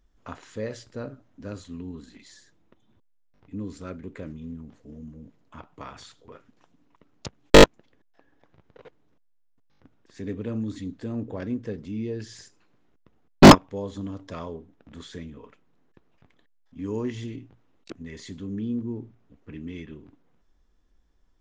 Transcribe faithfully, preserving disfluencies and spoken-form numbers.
a festa das luzes e nos abre o caminho rumo à Páscoa. Celebramos então quarenta dias após o Natal do Senhor. E hoje, nesse domingo, o primeiro